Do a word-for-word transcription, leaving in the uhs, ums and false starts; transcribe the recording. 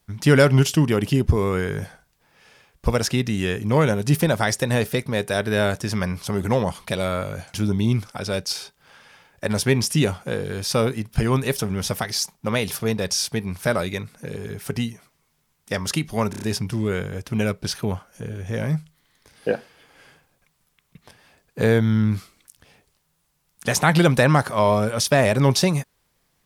De har jo lavet et nyt studie, og de kigger på, øh, på hvad der skete i, i Nordjylland, og de finder faktisk den her effekt med, at der er det der, det som man som økonomer kalder to the mean, altså at, at når smitten stiger, øh, så i perioden efter vil man så faktisk normalt forvente, at smitten falder igen, øh, fordi, ja, måske på grund af det, det som du, øh, du netop beskriver øh, her, ikke? Ja. Øhm, lad os snakke lidt om Danmark og, og Sverige. Er der nogle ting,